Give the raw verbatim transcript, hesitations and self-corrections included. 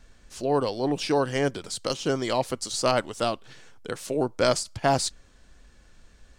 Florida a little short-handed, especially on the offensive side without their four best pass